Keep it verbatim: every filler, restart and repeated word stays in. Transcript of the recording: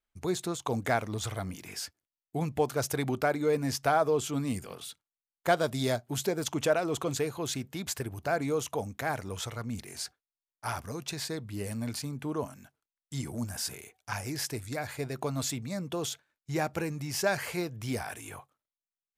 Impuestos con Carlos Ramírez, un podcast tributario en Estados Unidos. Cada día usted escuchará los consejos y tips tributarios con Carlos Ramírez. Abróchese bien el cinturón y únase a este viaje de conocimientos y aprendizaje diario.